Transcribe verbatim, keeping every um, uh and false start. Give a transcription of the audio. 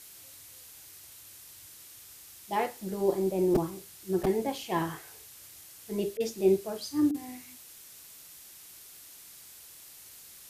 Dark blue and then white. Maganda siya. Manipis din for summer.